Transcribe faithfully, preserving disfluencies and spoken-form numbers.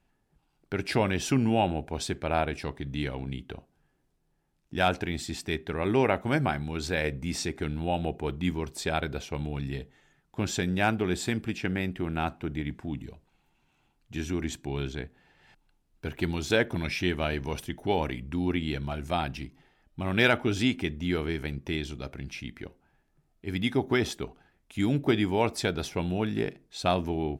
Perciò nessun uomo può separare ciò che Dio ha unito. Gli altri insistettero: allora come mai Mosè disse che un uomo può divorziare da sua moglie, consegnandole semplicemente un atto di ripudio? Gesù rispose: perché Mosè conosceva i vostri cuori, duri e malvagi, ma non era così che Dio aveva inteso da principio. E vi dico questo: chiunque divorzia da sua moglie, salvo